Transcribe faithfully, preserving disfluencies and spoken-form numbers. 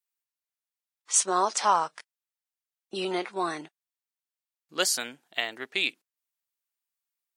Small Talk. Unit one. Listen and repeat.